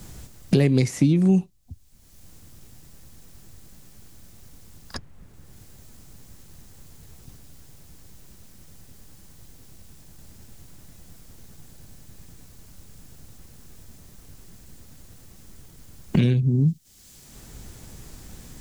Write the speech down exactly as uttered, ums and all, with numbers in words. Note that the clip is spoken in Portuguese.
Ele é imersivo? Uhum.